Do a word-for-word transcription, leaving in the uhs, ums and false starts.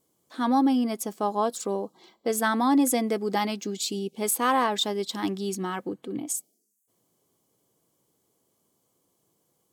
تمام این اتفاقات رو به زمان زنده بودن جوچی پسر ارشد چنگیز مربوط دونست.